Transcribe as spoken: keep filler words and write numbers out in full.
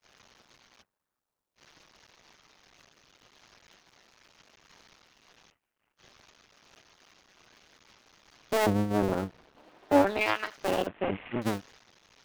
Bueno, bueno, tenía una suerte.